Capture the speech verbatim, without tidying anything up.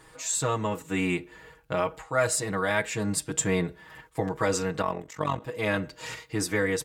some of the uh, press interactions between former President Donald Trump and his various